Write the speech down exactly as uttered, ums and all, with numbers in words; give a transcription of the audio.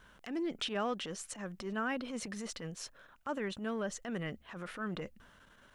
Eminent geologists have denied his existence, others no less eminent have affirmed it.